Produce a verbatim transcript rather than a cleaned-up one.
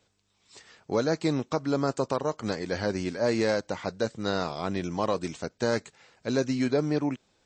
ولكن قبل ما تطرقنا إلى هذه الآية تحدثنا عن المرض الفتاك الذي يدمر